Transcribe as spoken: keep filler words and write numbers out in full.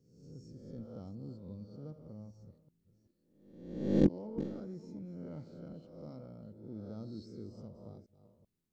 sessenta anos, Banco da Praça. Logo Claricinha Engraxate para cuidar dos seus sapatos.